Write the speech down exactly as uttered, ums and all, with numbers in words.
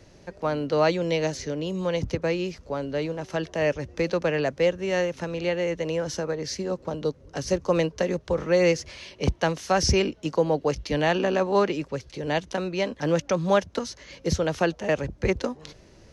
Cuando hay un negacionismo en este país, cuando hay una falta de respeto para la pérdida de familiares detenidos desaparecidos, cuando hacer comentarios por redes es tan fácil y como cuestionar la labor y cuestionar también a nuestros muertos, es una falta de respeto.